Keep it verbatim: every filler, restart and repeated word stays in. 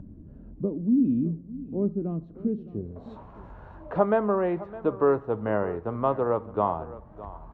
But we, Orthodox Christians, commemorate the birth of Mary, the Mother of God.